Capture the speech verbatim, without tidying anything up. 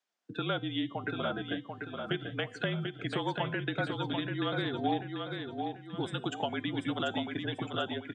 चल रहा है, फिर यही कंटेंट बना देते हैं। फिर नेक्स्ट टाइम किसी को कंटेंट देखा, किसी को मिलियन व्यू आ गए, वो व्यू आ गए, वो उसने कुछ कॉमेडी वीडियो बना दी, किसी ने कुछ बना दिया।